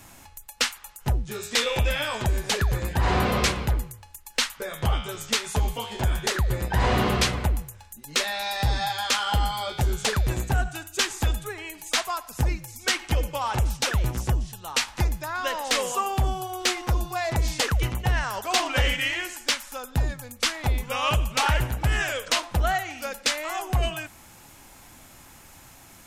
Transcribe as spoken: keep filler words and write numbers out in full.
Just get on down and hit me. That body's getting so funky now, hit me. Yeah, just hit me. It's time to chase your dreams about the seats. Make your body sway, socialize. Get down, let your soul lead the way. Shake it now, go, go ladies. It's a living dream. Love, life, live. Come play the game. Our world is